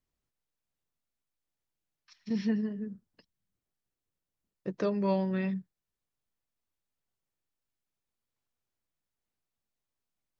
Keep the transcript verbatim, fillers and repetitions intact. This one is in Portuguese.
É tão bom, né?